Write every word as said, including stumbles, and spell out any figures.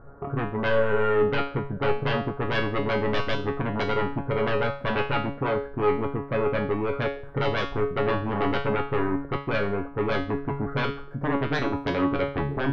Trudno dotrzeć do frontu, to ze względu na bardzo trudne warunki terenowe. Samochody ciężkie nie są w stanie tam dojechać. Strażaków dowozimy za pomocą specjalnych pojazdów typu Sharp. trzy cztery zero ustawiamy teraz pod